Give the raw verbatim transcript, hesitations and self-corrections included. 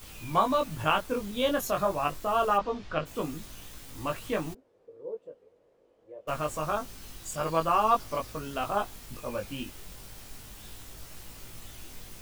मम भ्रातृव्येन सह वार्तालापं कर्तुं मह्यं रोचते, यतः सः सर्वदा प्रफुल्लः भवति।